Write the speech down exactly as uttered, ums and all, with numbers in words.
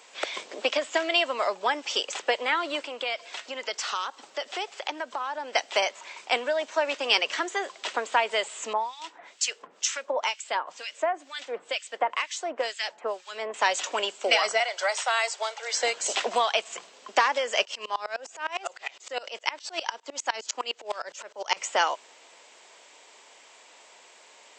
because so many of them are one piece. But now you can get, you know, the top that fits and the bottom that fits and really pull everything in. It comes from sizes small to triple X L. So it says one through six, but that actually goes up to a women's size twenty-four. Now, is that in dress size one through six? Well, it's that is a Kimaro size. Okay. So it's actually up through size twenty-four or triple X L.